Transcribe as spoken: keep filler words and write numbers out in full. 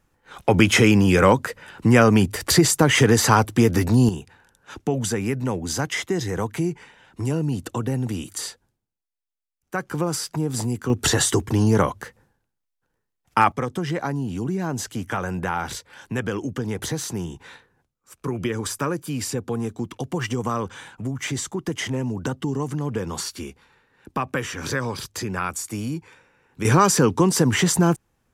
Obyčejný rok měl mít tři sta šedesát pět dní. Pouze jednou za čtyři roky měl mít o den víc. Tak vlastně vznikl přestupný rok. A protože ani juliánský kalendář nebyl úplně přesný, v průběhu staletí se poněkud opožďoval vůči skutečnému datu rovnodennosti. Papež Řehoř třináctý vyhlásil koncem šestnáctého